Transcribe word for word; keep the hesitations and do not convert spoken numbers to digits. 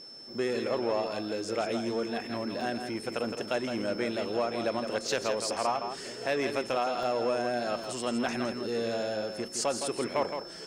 بالعروة الزراعية، ونحن الآن في فترة انتقالية ما بين الأغوار إلى منطقة شفا والصحراء. هذه الفترة وخصوصا نحن في اقتصاد السوق الحر